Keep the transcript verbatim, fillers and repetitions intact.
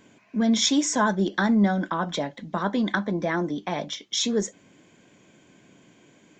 When she saw the unknown object bobbing up and down the edge, she was